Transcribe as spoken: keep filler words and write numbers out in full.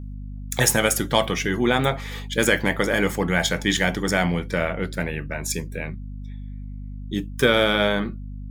Ezt neveztük tartós hőhullámnak, és ezeknek az előfordulását vizsgáltuk az elmúlt ötven évben szintén. Itt